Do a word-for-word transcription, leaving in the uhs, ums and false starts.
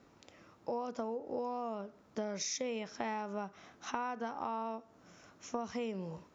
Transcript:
Although all the sheikh have had of him